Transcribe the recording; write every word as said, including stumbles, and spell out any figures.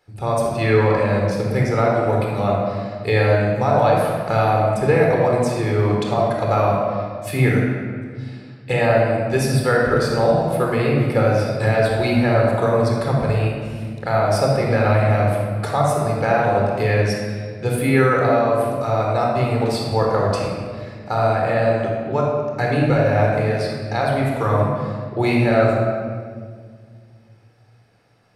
thoughts with you and some things that I've been working on in my life. Um, today, I wanted to talk about fear. And this is very personal for me because as we have grown as a company, uh, something that I have constantly battled is the fear of uh, not being able to support our team. Uh, and what I mean by that is, as we've grown, we have